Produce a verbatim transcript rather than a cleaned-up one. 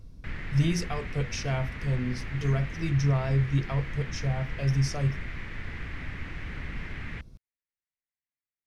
These output shaft pins directly drive the output shaft as the cycle.